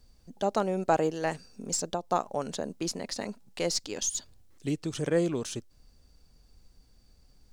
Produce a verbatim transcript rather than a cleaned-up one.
datan ympärille, missä data on sen bisneksen keskiössä. Liittyykö se reiluus sitten